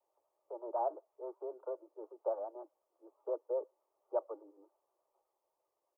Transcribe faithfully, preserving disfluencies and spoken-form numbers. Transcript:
general es el religioso italiano Giuseppe Cipollini.